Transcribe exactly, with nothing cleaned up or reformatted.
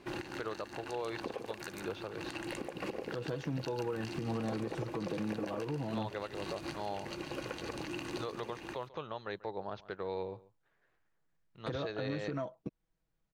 pero tampoco he visto su contenido, ¿sabes? ¿Pero sabes un poco por encima que no has visto su contenido o algo? No, no, que va, que va, no. Lo, lo conozco el nombre y poco más, pero... No Creo sé de... Me suena